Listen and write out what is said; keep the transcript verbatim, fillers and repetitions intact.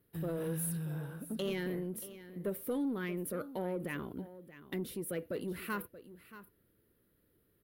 closed, and the phone lines are all down. And she's like, but you have, but you have